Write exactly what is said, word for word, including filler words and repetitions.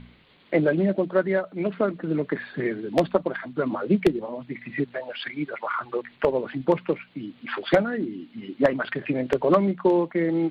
en la línea contraria, no solamente de lo que se demuestra, por ejemplo, en Madrid, que llevamos diecisiete años seguidos bajando todos los impuestos y, y funciona, y, y hay más crecimiento económico que en,